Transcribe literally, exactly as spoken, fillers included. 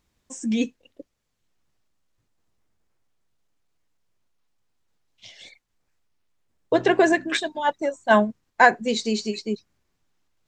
Consegui. Outra coisa que me chamou a atenção. Ah, diz, diz, diz, diz.